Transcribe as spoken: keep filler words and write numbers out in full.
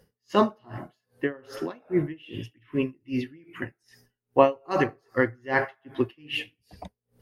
Sometimes there are slight revisions between these reprints, while others are exact duplications.